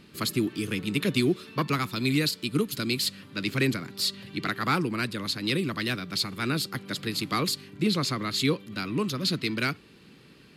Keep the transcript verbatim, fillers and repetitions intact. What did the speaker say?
festiu i reivindicatiu va plegar famílies i grups d'amics de diferents edats. I per acabar, l'homenatge a la senyera i la ballada de sardanes, actes principals dins la celebració de l'onze de setembre